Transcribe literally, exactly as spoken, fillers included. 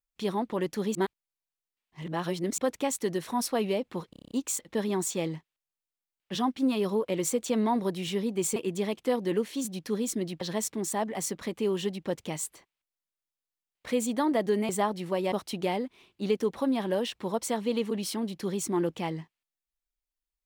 inspirant pour le tourisme. Le podcast de François Huet pour Expérientiel. Jean Pinheiro est le septième membre du jury d'essai et directeur de l'Office du tourisme du responsable à se prêter au jeu du podcast. Président d'Adonésar du Voyage Portugal, il est aux premières loges pour observer l'évolution du tourisme en local.